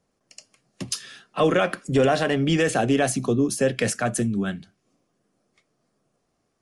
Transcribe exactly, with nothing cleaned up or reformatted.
Haurrak jolasaren bidez adieraziko du zer kezkatzen duen.